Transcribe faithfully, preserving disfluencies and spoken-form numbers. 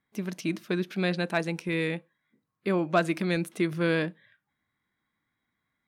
divertido. Foi dos primeiros natais em que eu basicamente tive